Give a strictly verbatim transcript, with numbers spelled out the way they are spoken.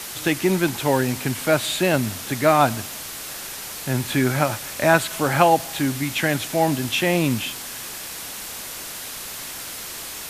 Let's take inventory and confess sin to God and to uh, ask for help to be transformed and changed.